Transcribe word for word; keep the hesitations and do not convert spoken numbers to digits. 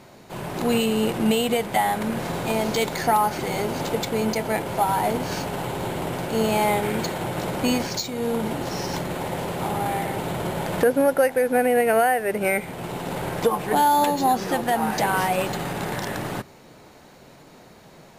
We mated them and did crosses between different flies. And these tubes are... Doesn't look like there's anything alive in here. Well, most of them died.